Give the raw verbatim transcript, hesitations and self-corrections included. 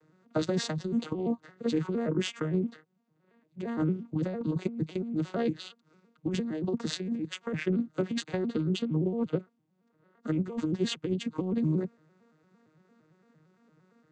as they sat and talked, as if without restraint. Dan, without looking the king in the face, was enabled to see the expression of his countenance in the water, and governed his speech accordingly.